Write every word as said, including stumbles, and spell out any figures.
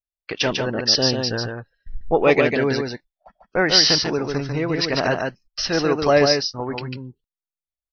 get jump to the next scene. So what we're going to do is a very simple little thing here. We're just going to add two little players, or we can